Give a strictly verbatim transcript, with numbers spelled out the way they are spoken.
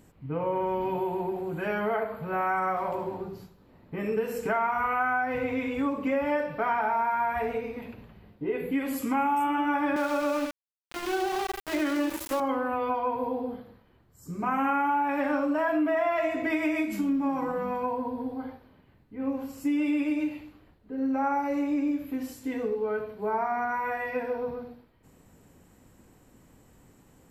Though there are clouds in the sky, you'll get by if you smile. Fear and sorrow, smile, and maybe tomorrow you'll see the life is still worthwhile.